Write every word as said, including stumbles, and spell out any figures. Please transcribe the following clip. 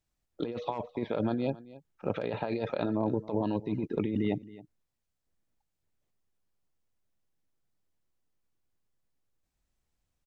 ليا صحاب كتير في ألمانيا، ففي أي حاجة فأنا موجود طبعا وتيجي تقولي لي يعني.